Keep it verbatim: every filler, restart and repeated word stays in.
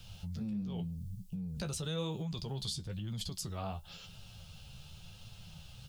だけど、うんうん、ただそれを温度取ろうとしてた理由の一つが